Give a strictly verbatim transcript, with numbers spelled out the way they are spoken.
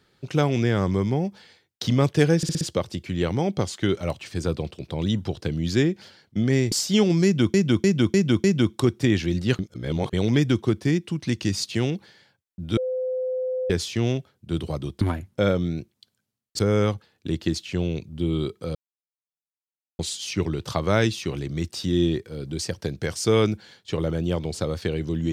Donc là, on est à un moment qui m'intéresse particulièrement parce que, alors tu fais ça dans ton temps libre pour t'amuser, mais si on met de, de, de, de, de, de côté, je vais le dire, mais on met de côté toutes les questions de de droits d'auteur, ouais. euh, les questions de euh, sur le travail, sur les métiers euh, de certaines personnes, sur la manière dont ça va faire évoluer